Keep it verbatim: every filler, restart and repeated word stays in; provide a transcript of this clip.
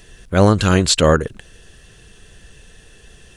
Valentine started.